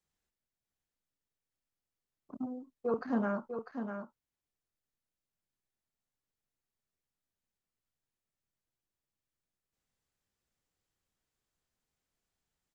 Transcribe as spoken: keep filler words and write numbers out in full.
嗯，有可能，有可能。